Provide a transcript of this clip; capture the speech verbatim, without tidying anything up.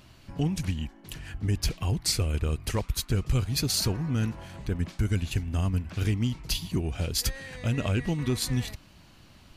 Und wie? Mit Outsider droppt der Pariser Soulman, der mit bürgerlichem Namen Rémi Tio heißt, ein Album, das nicht